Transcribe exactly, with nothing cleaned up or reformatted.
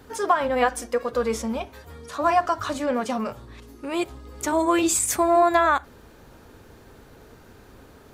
発売のやつってことですね。爽やか果汁のジャム、めっちゃ美味しそうな